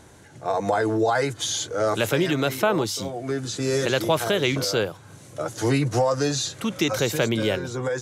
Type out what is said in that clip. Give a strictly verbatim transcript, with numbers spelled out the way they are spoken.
La famille de ma femme aussi. Elle a trois frères et une sœur. Tout est très familial.